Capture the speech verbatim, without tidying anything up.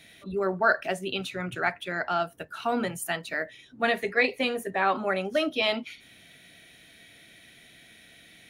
your work as the interim director of the Cullman Center. One of the great things about Morning Lincoln